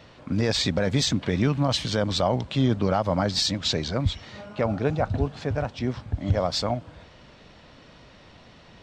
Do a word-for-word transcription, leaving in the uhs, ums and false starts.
Nesse brevíssimo período, nós fizemos algo que durava mais de cinco, seis anos, que é um grande acordo federativo em relação